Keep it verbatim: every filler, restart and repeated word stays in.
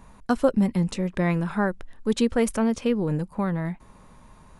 A footman entered bearing the harp, which he placed on a table in the corner.